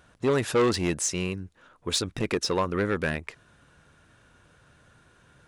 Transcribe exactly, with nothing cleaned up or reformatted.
The only foes he had seen were some pickets along the riverbank.